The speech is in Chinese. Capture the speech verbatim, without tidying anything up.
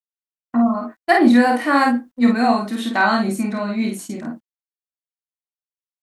哦，那你觉得他有没有就是达到你心中的预期呢？